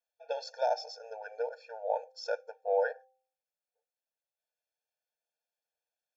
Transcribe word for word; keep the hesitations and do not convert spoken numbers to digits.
those glasses in the window if you want, said the boy.